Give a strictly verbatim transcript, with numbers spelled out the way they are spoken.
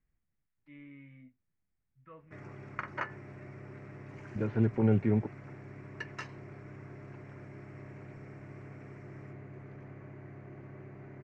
y dos metros. Ya se le pone el tiro un...